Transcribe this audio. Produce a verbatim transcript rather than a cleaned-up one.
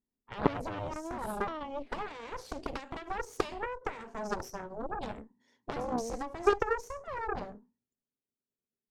Mas olha só, eu acho que dá pra você voltar a fazer sua unha, mas não precisa fazer toda semana.